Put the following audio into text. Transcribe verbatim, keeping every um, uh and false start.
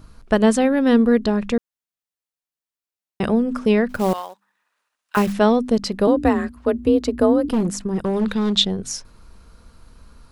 But as I remembered Doctor my own clear call, I felt that to go back would be to go against my own conscience.